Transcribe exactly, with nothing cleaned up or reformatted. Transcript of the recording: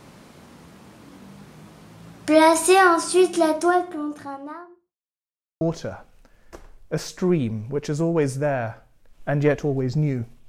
Placez ensuite la toile contre un arbre. Water, a stream which is always there and yet always new.